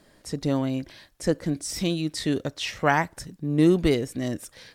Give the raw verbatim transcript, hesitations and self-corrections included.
to doing to continue to attract new business,